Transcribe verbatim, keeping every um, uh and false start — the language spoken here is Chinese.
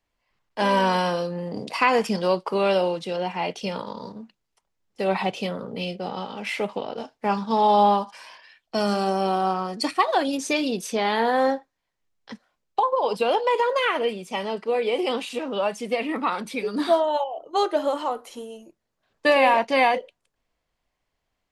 嗯，他的挺多歌的，我觉得还挺，就是还挺那个适合的。然后，呃，就还有一些以前，包括我觉得麦当娜的以前的歌也挺适合去健身房听的。呃，望着很好听。对呀，对呀，